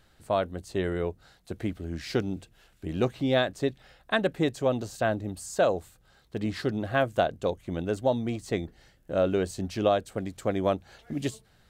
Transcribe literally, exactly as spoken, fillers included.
Provide material to people who shouldn't be looking at it, and appeared to understand himself that he shouldn't have that document. There's one meeting, uh, Lewis, in July twenty twenty-one. Let me just